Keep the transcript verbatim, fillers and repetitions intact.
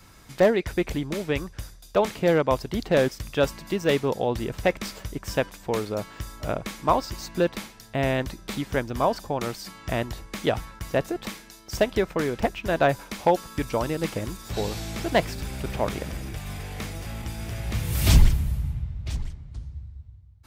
very quickly moving. Don't care about the details, just disable all the effects except for the uh, mouse split, and keyframe the mouse corners, and yeah, that's it. Thank you for your attention, and I hope you join in again for the next tutorial.